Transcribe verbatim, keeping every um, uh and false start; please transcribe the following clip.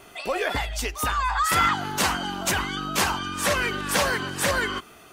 Pull your hatchets out.